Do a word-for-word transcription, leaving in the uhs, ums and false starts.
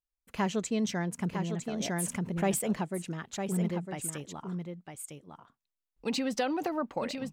Casualty insurance company. Casualty insurance company. Price and coverage match. Price and coverage by state law. Limited by state law. When she was done with her reporting, she was